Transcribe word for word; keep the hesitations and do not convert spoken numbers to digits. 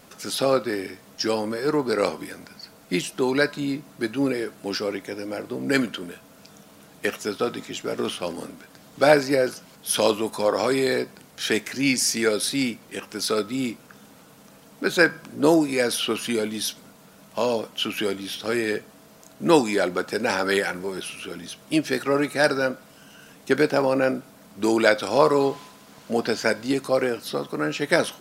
فساد جامعه رو به راه بیاندازه. هیچ دولتی بدون مشارکت مردم نمیتونه اقتصاد کشور رو سامان بده. بعضی از سازوکارهای فکری، سیاسی، اقتصادی مثل نوعی از سوسیالیسم ها، سوسیالیست های نوعی، البته نه همه انواع سوسیالیسم، این فکرها رو کردن که بتوانن دولت ها رو متصدی کار اقتصاد کنن، شکست خورد.